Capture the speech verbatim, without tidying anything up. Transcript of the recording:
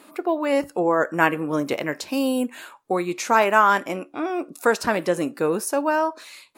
comfortable with or not even willing to entertain, or you try it on and mm, first time it doesn't go so well,